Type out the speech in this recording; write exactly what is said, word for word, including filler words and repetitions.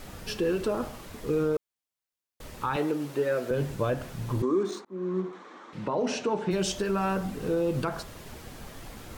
Angestellter, äh, einem der weltweit größten Baustoffhersteller, äh, DAX